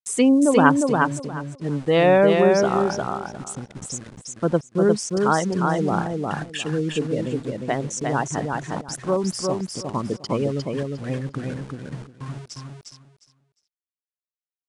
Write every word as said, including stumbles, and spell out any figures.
Sing the last, the last, last, and there, and there was I, for the first, for the first time in my life, actually beginning to fancy I had, I had thrown soft upon the tail of a rare, rare, rare.